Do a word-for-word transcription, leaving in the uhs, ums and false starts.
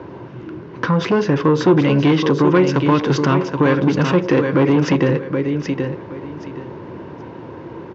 Counsellors have also been engaged to provide support to staff who have been affected by the incident.